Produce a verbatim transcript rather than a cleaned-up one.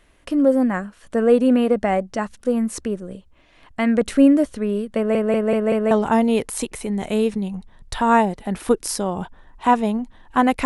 was enough. The lady made a bed deftly and speedily, and between the three they lay lay lay lay lay only at six in the evening, tired and footsore, having, unaccustomed